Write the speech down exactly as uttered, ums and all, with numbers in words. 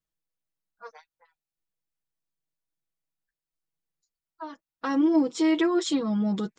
あ、あ、もううち両親はもうどっ